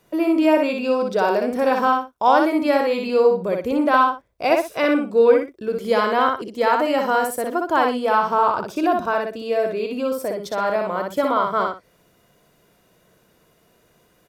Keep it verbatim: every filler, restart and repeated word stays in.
All India radio जालन्धरः, all India radio Bathinda, F M gold Ludhiana इत्यादयः सर्वकारीयाः Akhil Bharatiya radio सञ्चार माध्यमाः।